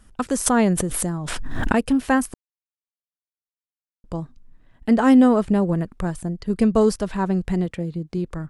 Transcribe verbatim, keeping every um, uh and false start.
of the science itself, I confess that, and I know of no one at present who can boast of having penetrated deeper.